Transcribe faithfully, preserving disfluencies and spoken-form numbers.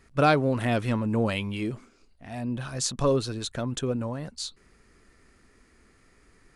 But I won't have him annoying you, and I suppose it has come to annoyance.